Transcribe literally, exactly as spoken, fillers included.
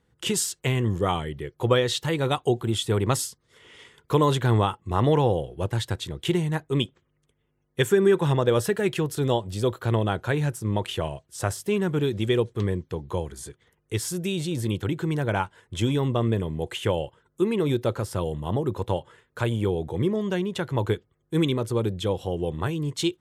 Kiss and Ride 小林大我がお送りしております。この時間は守ろう私たちの綺麗な海。 エフエム 横浜では世界共通の持続可能な開発目標サステイナブルディベロップメントゴールズ エスディージーズ に取り組みながらじゅうよんばんめの目標海の豊かさを守ること海洋ゴミ問題に着目。海にまつわる情報を毎日